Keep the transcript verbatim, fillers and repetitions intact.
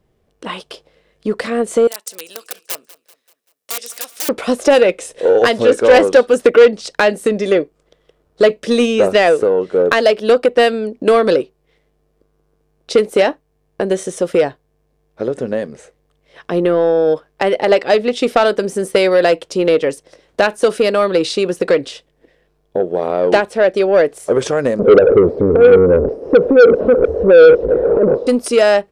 Like, you can't say that to me. Look at them. They just got their prosthetics oh and just God. dressed up as the Grinch and Cindy Lou. Like, please That's now. so good. And, like, look at them normally. Cinzia, and this is Sophia. I love their names. I know. And, and, like, I've literally followed them since they were, like, teenagers. That's Sophia normally. She was the Grinch. Oh, wow. That's her at the awards. I wish her name was Sophia. Cinzia